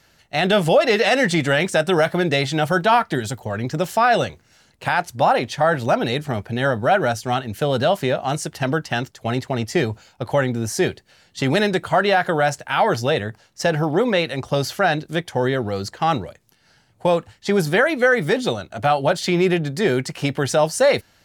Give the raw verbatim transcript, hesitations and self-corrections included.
and avoided energy drinks at the recommendation of her doctors, according to the filing. Katz bought a charged lemonade from a Panera Bread restaurant in Philadelphia on September tenth, twenty twenty-two, according to the suit. She went into cardiac arrest hours later, said her roommate and close friend, Victoria Rose Conroy. Quote, she was very, very vigilant about what she needed to do to keep herself safe.